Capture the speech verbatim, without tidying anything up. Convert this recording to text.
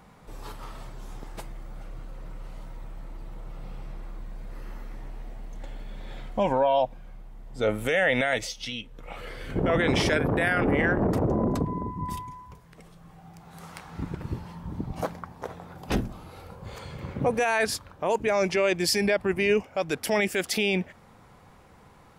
Overall, it's a very nice Jeep. I'll go ahead and shut it down here. Well guys, I hope y'all enjoyed this in-depth review of the twenty fifteen